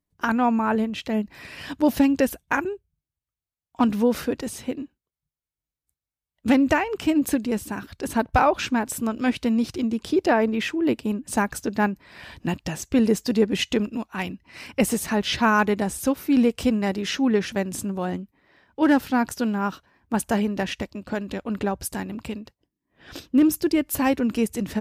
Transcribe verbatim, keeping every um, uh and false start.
anormal hinstellen? Wo fängt es an und wo führt es hin? Wenn dein Kind zu dir sagt, es hat Bauchschmerzen und möchte nicht in die Kita, in die Schule gehen, sagst du dann, na, das bildest du dir bestimmt nur ein. Es ist halt schade, dass so viele Kinder die Schule schwänzen wollen. Oder fragst du nach, was dahinter stecken könnte und glaubst deinem Kind? Nimmst du dir Zeit und gehst in